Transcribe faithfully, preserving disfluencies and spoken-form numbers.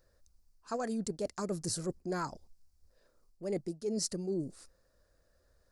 How are you to get out of this rook now, when it begins to move?